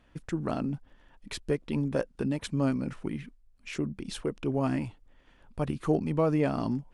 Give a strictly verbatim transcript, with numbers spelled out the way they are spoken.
to run, expecting that the next moment we should be swept away. But he caught me by the arm,